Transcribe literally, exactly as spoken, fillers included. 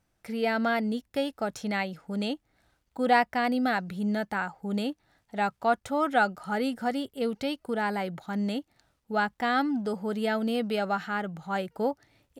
क्रियामा निकै कठिनाइ हुने, कुराकानीमा भिन्नता हुने र कठोर र घरीघरी एउटै कुरालाई भन्ने वा काम दोहोऱ्याउने व्यवहार भएको